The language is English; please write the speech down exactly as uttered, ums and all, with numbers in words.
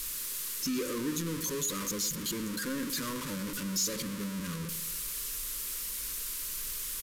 The original post office became the current town hall and the second building out.